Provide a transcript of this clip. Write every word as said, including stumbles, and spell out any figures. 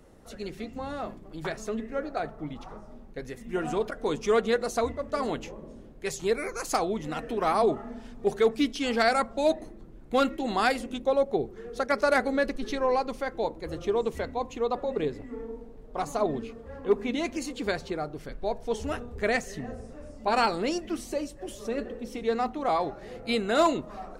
Significa uma inversão de prioridade política. Quer dizer, priorizou outra coisa. Tirou dinheiro da saúde para botar onde? Porque esse dinheiro era da saúde, natural. Porque o que tinha já era pouco, quanto mais o que colocou. O secretário argumenta que tirou lá do FECOP. Quer dizer, tirou do FECOP, tirou da pobreza. Para a saúde. Eu queria que se tivesse tirado do FECOP fosse um acréscimo. Para além dos seis por cento que seria natural. E não